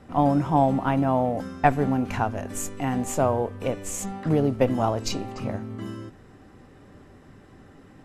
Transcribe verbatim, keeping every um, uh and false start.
Own home, I know everyone covets, and so it's really been well achieved here.